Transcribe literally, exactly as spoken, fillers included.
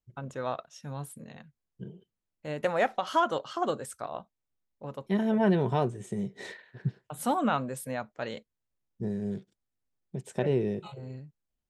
感じはしますね。うん、えー、でもやっぱハード、ハードですか？踊っいやー、まあでもハードですね。あ、そうなんですね、やっぱり。うん。疲えれる。ー